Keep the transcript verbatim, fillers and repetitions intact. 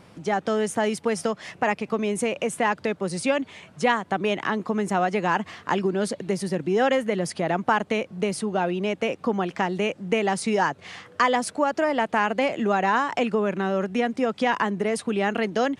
Ya todo está dispuesto para que comience este acto de posesión. Ya también han comenzado a llegar algunos de sus servidores, de los que harán parte de su gabinete como alcalde de la ciudad. A las cuatro de la tarde lo hará el gobernador de Antioquia, Andrés Julián Rendón,